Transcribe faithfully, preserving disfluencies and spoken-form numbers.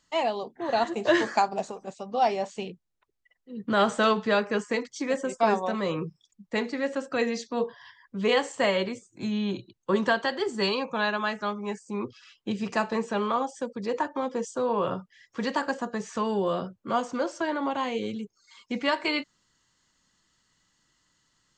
É loucura, assim, tipo, eu ficava nessa, nessa dor aí, assim, Nossa, o pior é que eu sempre tive eu essas coisas ficava. também. Sempre tive essas coisas, tipo, ver as séries e ou então até desenho quando eu era mais novinha assim e ficar pensando, nossa, eu podia estar com uma pessoa, podia estar com essa pessoa. Nossa, meu sonho é namorar ele. E pior que ele